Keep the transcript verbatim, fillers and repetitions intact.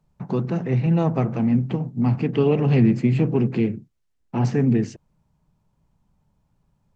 Mascota es en los apartamentos, más que todos los edificios, porque hacen des-